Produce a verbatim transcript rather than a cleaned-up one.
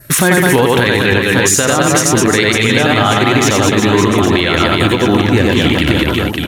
Floor ടൈലുകൾ ceramics ഉൾപ്പെടെ എല്ലാ നാഗരിക സൗകര്യങ്ങളോടും കൂടിയാണ് ഇവ പൂർത്തിയാക്കിയിരിക്കുന്നത്.